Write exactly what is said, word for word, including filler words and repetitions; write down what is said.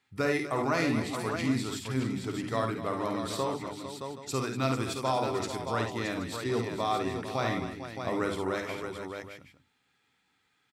They arranged for Jesus' tomb to be guarded by Roman soldiers so that none of his followers could break in and steal the body and claim a resurrection.